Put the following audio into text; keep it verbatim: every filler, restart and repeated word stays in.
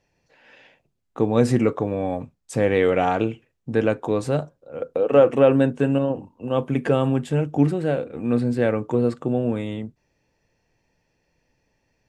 ¿cómo decirlo? Como cerebral de la cosa. eh, re- realmente no, no aplicaba mucho en el curso, o sea, nos enseñaron cosas como muy